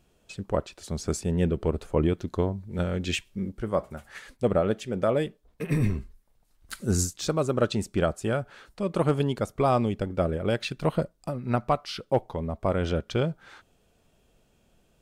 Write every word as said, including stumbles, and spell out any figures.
się płaci. To są sesje nie do portfolio, tylko gdzieś prywatne. Dobra, lecimy dalej. Trzeba zebrać inspirację. To trochę wynika z planu i tak dalej, ale jak się trochę napatrzy oko na parę rzeczy,